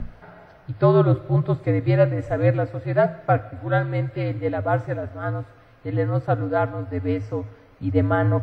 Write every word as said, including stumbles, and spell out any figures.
y todos los puntos que debiera de saber la sociedad, particularmente el de lavarse las manos, el de no saludarnos de beso y de mano.